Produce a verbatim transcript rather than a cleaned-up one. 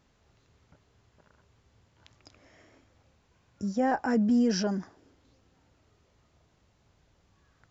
я обижен